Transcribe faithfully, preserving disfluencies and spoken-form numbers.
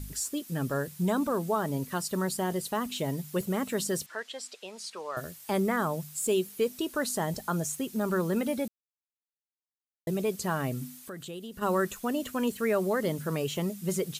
Sleep Number, number one in customer satisfaction with mattresses purchased in-store. And now, save fifty percent on the Sleep Number limited limited time. For J D Power twenty twenty-three award information, visit